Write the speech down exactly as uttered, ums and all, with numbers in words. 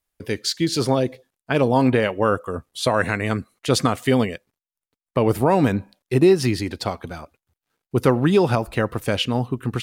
with excuses like, I had a long day at work, or sorry, honey, I'm just not feeling it. But with Roman, it is easy to talk about. With a real healthcare professional who can